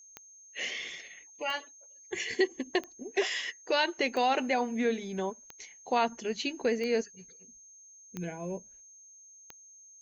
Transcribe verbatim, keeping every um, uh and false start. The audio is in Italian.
Qua- Quante corde ha un violino? quattro, cinque, sei o sette? Bravo.